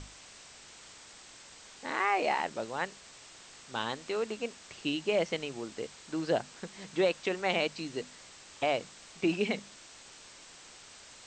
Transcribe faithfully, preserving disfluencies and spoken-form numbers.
हाँ यार भगवान मानते हो, लेकिन ठीक है ऐसे नहीं बोलते। दूसरा जो एक्चुअल में है चीज है, ठीक है।